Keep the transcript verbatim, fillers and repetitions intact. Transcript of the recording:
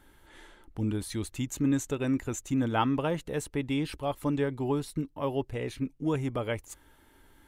Bundesjustizministerin Christine Lambrecht, S P D, sprach von der größten europäischen Urheberrechts-